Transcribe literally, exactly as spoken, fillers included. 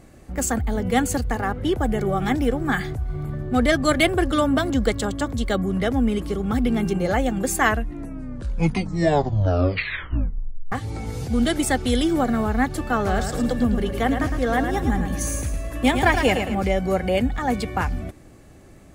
kesan elegan serta rapi pada ruangan di rumah. Model gorden bergelombang juga cocok jika Bunda memiliki rumah dengan jendela yang besar. Untuk warna, Bunda bisa pilih warna-warna true colors untuk memberikan tampilan yang manis. Yang terakhir, model gorden ala Jepang.